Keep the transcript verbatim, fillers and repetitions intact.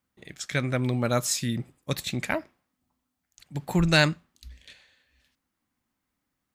względem numeracji odcinka, bo kurde,